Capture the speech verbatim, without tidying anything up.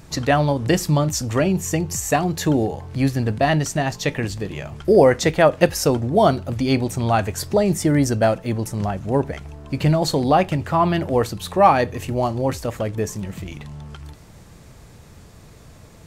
to download this month's Grain Synced sound tool used in the Bandersnatch Checkers video, or check out episode one of the Ableton Live Explained series about Ableton Live warping. You can also like and comment or subscribe if you want more stuff like this in your feed.